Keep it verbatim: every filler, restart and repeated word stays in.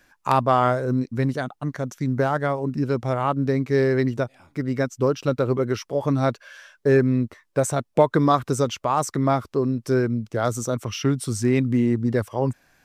Aber ähm, wenn ich an Ann-Kathrin Berger und ihre Paraden denke, wenn ich da denke, wie ganz Deutschland darüber gesprochen hat, ähm, das hat Bock gemacht, das hat Spaß gemacht und ähm, ja, es ist einfach schön zu sehen, wie, wie der Frauen